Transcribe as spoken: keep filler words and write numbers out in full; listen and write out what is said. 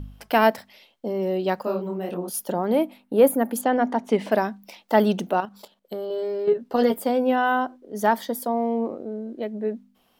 kadr y, jako numeru strony jest napisana ta cyfra, ta liczba. Y, polecenia zawsze są y, jakby